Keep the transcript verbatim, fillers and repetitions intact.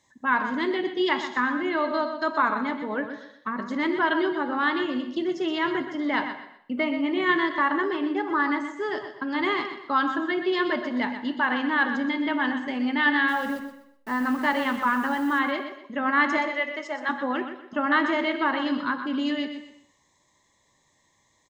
അപ്പൊ അർജുനന്റെ അടുത്ത് ഈ അഷ്ടാംഗ യോഗമൊക്കെ പറഞ്ഞപ്പോൾ അർജുനൻ പറഞ്ഞു, ഭഗവാനെ എനിക്കിത് ചെയ്യാൻ പറ്റില്ല, ഇതെങ്ങനെയാണ്? കാരണം എന്റെ മനസ്സ് അങ്ങനെ കോൺസെൻട്രേറ്റ് ചെയ്യാൻ പറ്റില്ല. ഈ പറയുന്ന അർജുനന്റെ മനസ്സ് എങ്ങനെയാണ് ആ ഒരു നമുക്കറിയാം, പാണ്ഡവന്മാര് ദ്രോണാചാര്യരുടെ അടുത്ത് ചെന്നപ്പോൾ ദ്രോണാചാര്യർ പറയും ആ കിളിയു